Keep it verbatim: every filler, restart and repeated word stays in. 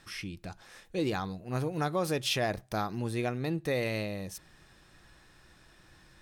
uscita. Vediamo, una, una cosa è certa, musicalmente